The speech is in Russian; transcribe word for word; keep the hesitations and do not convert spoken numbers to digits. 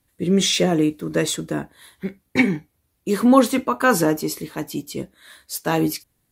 перемещали и туда-сюда. Их можете показать, если хотите, ставить